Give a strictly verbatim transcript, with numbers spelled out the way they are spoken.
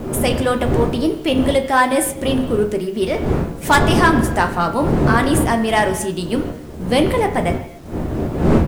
சைக்கிளோட்ட போட்டியின் பெண்களுக்கான ஸ்பிரிண்ட் குழு பிரிவில் ஃபத்திஹா முஸ்தாஃபாவும் ஆனிஸ் அமீரா ருசிடியும் வெண்கலப் பதக்கம்